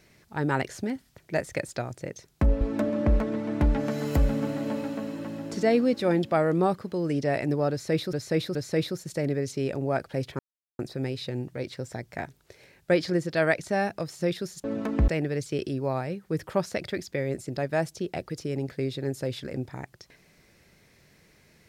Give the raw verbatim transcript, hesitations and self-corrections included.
I'm Alex Smith. Let's get started. Today we're joined by a remarkable leader in the world of social, social, social sustainability and workplace transformation, Rachel Sadka. Rachel is a Director of Social Sustainability at E Y with cross-sector experience in diversity, equity and inclusion and social impact.